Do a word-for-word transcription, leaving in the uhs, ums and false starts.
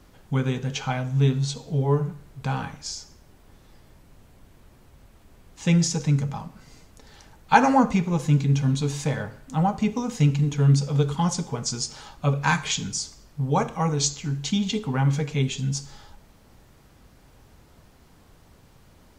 whether the child lives or dies. Things to think about. I don't want people to think in terms of fair. I want people to think in terms of the consequences of actions. What are the strategic ramifications